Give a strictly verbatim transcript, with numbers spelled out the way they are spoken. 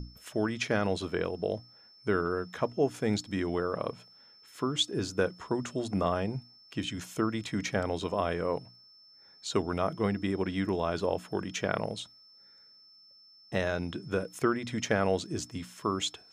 forty channels available. There are a couple of things to be aware of. First is that Pro Tools nine gives you thirty-two channels of I O. So we're not going to be able to utilize all forty channels. And that thirty-two channels is the first